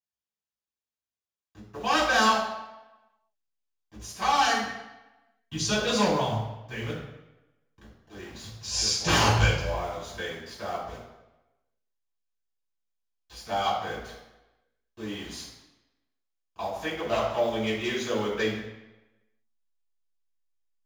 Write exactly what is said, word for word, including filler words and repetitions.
Come on now. It's time. You said Izzo wrong, David. Please. Stop it. Ohio State, stop it. Stop it. Please. I'll think about calling it Izzo if they